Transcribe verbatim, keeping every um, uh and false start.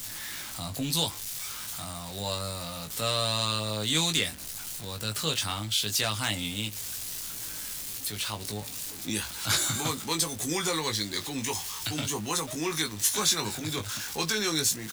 啊工作。啊，我的优点，我的特长是教汉语，就差不多。 예. 뭐, 뭔 자꾸 공을 달라고 하시는데요. 공조, 공조. 뭐 자꾸 공을 이렇게 축구하시나 봐요. 공조. 어떤 내용이었습니까?